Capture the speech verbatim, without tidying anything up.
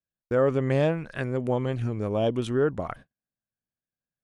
There are the man and the woman whom the lad was reared by.